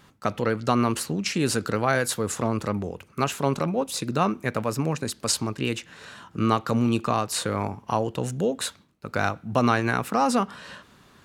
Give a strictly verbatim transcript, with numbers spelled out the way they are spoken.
который в данном случае закрывает свой фронт работ. Наш фронт работ всегда это возможность посмотреть на коммуникацию out of box, такая банальная фраза,